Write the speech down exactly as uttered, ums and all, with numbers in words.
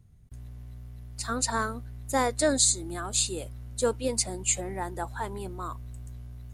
常常在正史描写就变成全然的坏面貌。